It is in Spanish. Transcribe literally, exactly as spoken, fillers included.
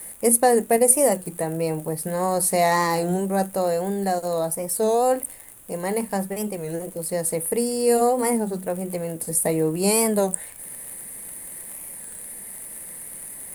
Es pa- parecido aquí también, pues, ¿no? O sea, en un rato en un lado hace sol, eh, manejas veinte minutos y hace frío, manejas otros veinte minutos está lloviendo.